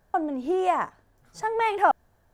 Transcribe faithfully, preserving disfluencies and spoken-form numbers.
คนมันเหี้ยช่างแม่งเถอะ